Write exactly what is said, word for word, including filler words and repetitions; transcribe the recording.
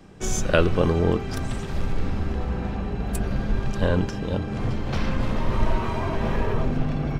Elban volt. And yeah.